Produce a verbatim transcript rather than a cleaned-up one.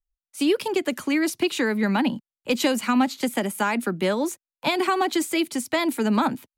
so you can get the clearest picture of your money. It shows how much to set aside for bills and how much is safe to spend for the month.